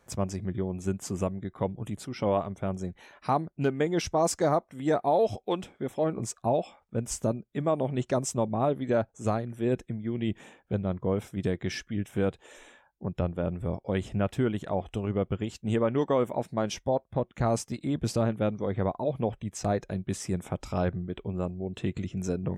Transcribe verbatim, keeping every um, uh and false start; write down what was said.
zwanzig Millionen sind zusammengekommen und die Zuschauer am Fernsehen haben eine Menge Spaß gehabt, wir auch, und wir freuen uns auch, wenn es dann immer noch nicht ganz normal wieder sein wird im Juni, wenn dann Golf wieder gespielt wird. Und dann werden wir euch natürlich auch darüber berichten, hier bei Nurgolf auf meinsportpodcast punkt de. Bis dahin werden wir euch aber auch noch die Zeit ein bisschen vertreiben mit unseren montäglichen Sendungen.